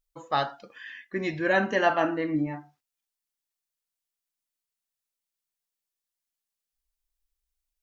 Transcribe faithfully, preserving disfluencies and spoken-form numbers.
ho fatto, quindi durante la pandemia.